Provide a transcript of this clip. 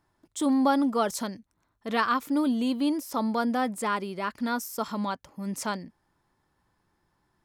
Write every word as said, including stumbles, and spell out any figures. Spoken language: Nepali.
चुम्बन गर्छन् र आफ्नो लिभ इन सम्बन्ध जारी राख्न सहमत हुन्छन्।